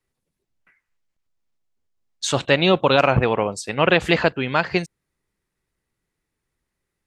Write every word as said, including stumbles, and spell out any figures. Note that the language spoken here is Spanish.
Sostenido por garras de bronce. No refleja tu imagen.